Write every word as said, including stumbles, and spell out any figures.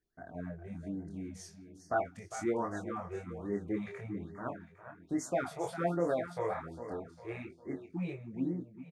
eh, di, di spartizione, no, del, del clima, si sta spostando verso l'alto e, e quindi